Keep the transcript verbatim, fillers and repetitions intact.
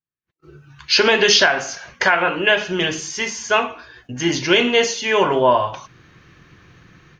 Chemin de Chals, quarante-neuf mille six cent dix Druigné-sur-Loire